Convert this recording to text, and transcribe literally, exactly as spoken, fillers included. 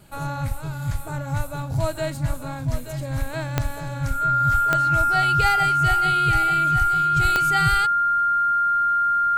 مرحبا خودش نفهمید که از رو پیگرش زنی